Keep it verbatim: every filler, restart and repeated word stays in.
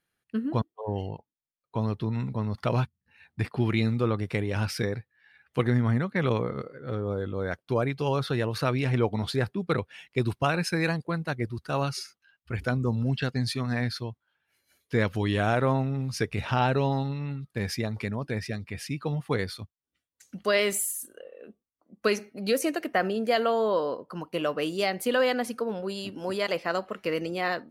Ujú. cuando cuando tú cuando estabas descubriendo lo que querías hacer? Porque me imagino que lo lo de lo de actuar y todo eso ya lo sabías y lo conocías tú, pero que tus padres se dieran cuenta que tú estabas prestando mucha atención a eso, ¿te apoyaron, se quejaron, te decían que no, te decían que sí? ¿Cómo fue eso? Pues, eh, pues, yo siento que también ya lo como que lo veían, sí lo veían así como muy muy alejado, porque de niña